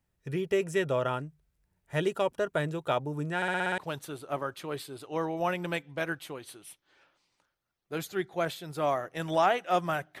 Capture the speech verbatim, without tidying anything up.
Retake जे दौरान helicopter पंहिंजो क़ाबू विञाए consequences of our choices, or we're wanting to make better choices. Those three questions are, in light of my